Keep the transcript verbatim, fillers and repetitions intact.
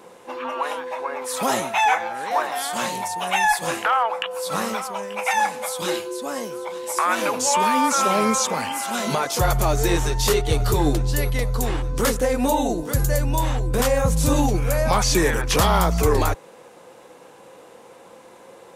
Swing, swing, swing, swing, swing, swing, swing, swing, swing, swing, swing. My trap house is a chicken coop. Chicken coop. Bricks they move. Bricks they move. Bells too. My shit a drive through.